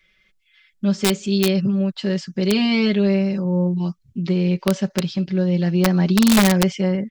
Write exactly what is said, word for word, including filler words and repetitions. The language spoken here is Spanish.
No sé si es mucho de superhéroes o de cosas, por ejemplo, de la vida marina. A veces